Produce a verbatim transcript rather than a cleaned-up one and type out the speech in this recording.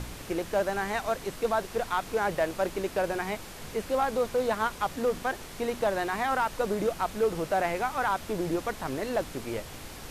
Click कर देना है और इसके बाद फिर आपको यहाँ डन पर क्लिक कर देना है। इसके बाद दोस्तों यहाँ अपलोड पर क्लिक कर देना है और आपका वीडियो अपलोड होता रहेगा और आपकी वीडियो पर थंबनेल लग चुकी है।